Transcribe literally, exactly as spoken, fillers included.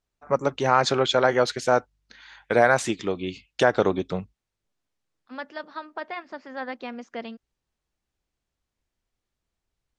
मतलब कि हाँ चलो चला गया उसके साथ, रहना सीख लोगी, क्या करोगी तुम? मतलब हम, पता है हम सबसे ज्यादा क्या मिस करेंगे?